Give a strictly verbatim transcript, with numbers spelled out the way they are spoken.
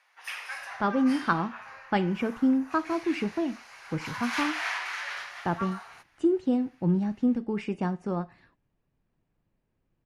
宝贝你好，欢迎收听花花故事会，我是花花。宝贝，今天我们要听的故事叫做